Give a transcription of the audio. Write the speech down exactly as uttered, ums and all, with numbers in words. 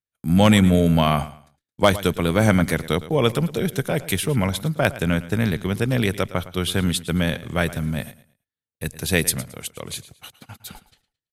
moni muu maa vaihtoi paljon vähemmän kertoja puolelta, mutta yhtä kaikki suomalaiset on päättänyt, että neljäkymmentäneljä tapahtui se, mistä me väitämme, että seitsemäntoista olisi tapahtunut.